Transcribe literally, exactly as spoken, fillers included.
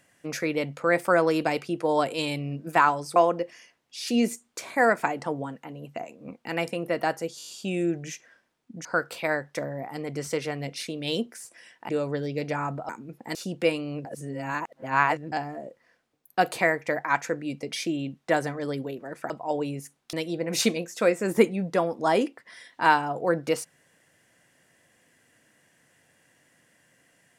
treated peripherally by people in Val's world. She's terrified to want anything. And I think that that's a huge, her character and the decision that she makes. I do a really good job um, and keeping that, that uh, a character attribute that she doesn't really waver from. Always, even if she makes choices that you don't like uh, or dis